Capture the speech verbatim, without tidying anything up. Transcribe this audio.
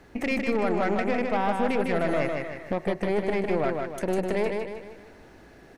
Three to one പണ്ടൊക്കെ password use ചെയ്യണം അല്ലേ? Okay, three three to one three three